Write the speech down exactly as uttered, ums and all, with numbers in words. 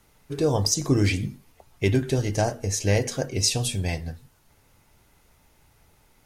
Docteur en psychologie et docteur d'État ès lettres et sciences humaines.